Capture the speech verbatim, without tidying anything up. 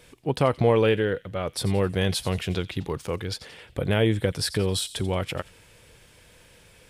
We'll talk more later about some more advanced functions of keyboard focus, but now you've got the skills to watch our